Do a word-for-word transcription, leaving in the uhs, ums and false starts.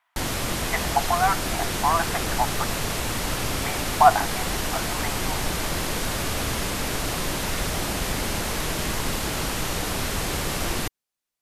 Its popularity and prolific output made Panahin a leading tool.